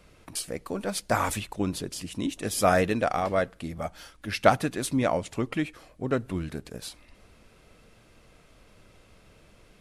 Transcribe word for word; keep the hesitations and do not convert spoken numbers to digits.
Zwecke und das darf ich grundsätzlich nicht, es sei denn, der Arbeitgeber gestattet es mir ausdrücklich oder duldet es.